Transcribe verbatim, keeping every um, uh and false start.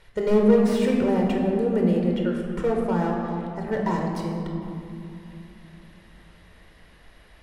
The neighboring street lantern illuminated her profile and her attitude.